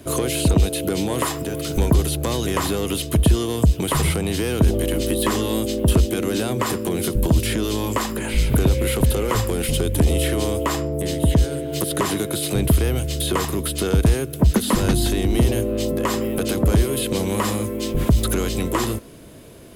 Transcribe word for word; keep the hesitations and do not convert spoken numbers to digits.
Хочешь, со мной тебя может, детка? Мой город спал, я взял, распутил его. Мой старшой не верил, я переубедил его. Свой первый лям, я помню, как получил его. Когда пришел второй, я понял, что это ничего. Подскажи, как остановить время? Все вокруг стареет, касается имени. Я так боюсь, мама, скрывать не буду.